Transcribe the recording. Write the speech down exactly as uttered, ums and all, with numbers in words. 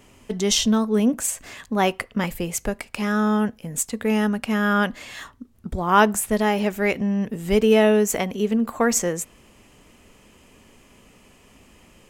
Additional links like my Facebook account, Instagram account, blogs that I have written, videos, and even courses.